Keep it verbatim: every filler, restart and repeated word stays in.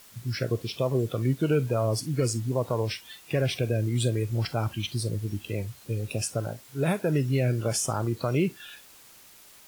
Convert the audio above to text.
újságot is tavaly óta működött, de az igazi hivatalos kereskedelmi üzemét most április tizenötödikén kezdte meg. Lehet-e még ilyenre számítani?